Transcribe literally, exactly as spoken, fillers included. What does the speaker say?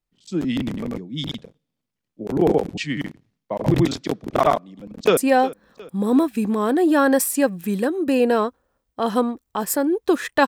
是以你们有意的。我若不去，保惠师就不到你们这。मम विमानयानस्य विलम्बेन अहम् असन्तुष्टः।